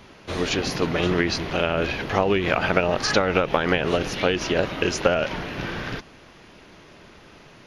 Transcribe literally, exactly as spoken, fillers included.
Which is the main reason that I probably I haven't started up my main Let's Plays yet, is that